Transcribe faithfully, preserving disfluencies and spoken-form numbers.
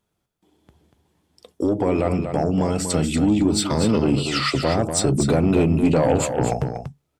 Oberlandbaumeister Julius Heinrich Schwarze begann den Wiederaufbau.